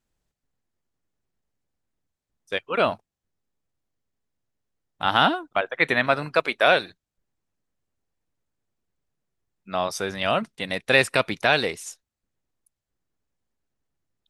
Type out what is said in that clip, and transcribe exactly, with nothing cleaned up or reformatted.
¿Seguro? Ajá, parece que tiene más de un capital. No, señor, tiene tres capitales.